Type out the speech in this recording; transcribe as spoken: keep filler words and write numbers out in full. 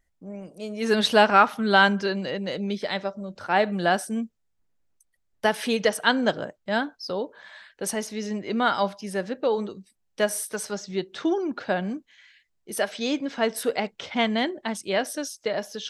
in diesem Schlaraffenland in, in, in mich einfach nur treiben lassen, da fehlt das andere, ja, so. Das heißt, wir sind immer auf dieser Wippe und das, das, was wir tun können, ist auf jeden Fall zu erkennen, als erstes, der erste